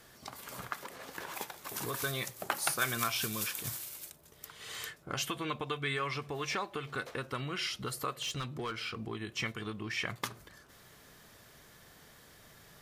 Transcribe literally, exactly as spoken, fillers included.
Вот они, сами наши мышки. Что-то наподобие я уже получал, только эта мышь достаточно больше будет, чем предыдущая.